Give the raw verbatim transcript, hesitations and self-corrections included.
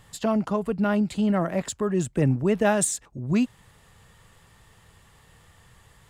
On COVID nineteen, our expert has been with us week